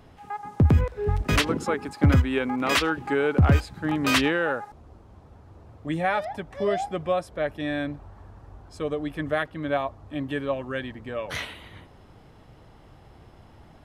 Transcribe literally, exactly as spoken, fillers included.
It looks like it's gonna be another good ice cream year. We have to push the bus back in so that we can vacuum it out and get it all ready to go.